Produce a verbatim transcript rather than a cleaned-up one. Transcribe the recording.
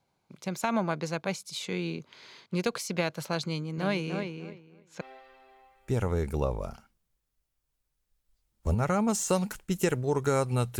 Тем самым обезопасить еще и не только себя от осложнений, но и... Но и... Первая глава. Панорама Санкт-Петербурга